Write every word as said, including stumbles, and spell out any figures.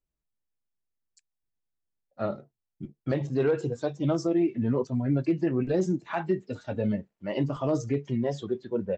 آه، ما انت دلوقتي لفتت نظري لنقطه مهمه جدا، ولازم تحدد الخدمات. ما انت خلاص جبت الناس وجبت كل ده،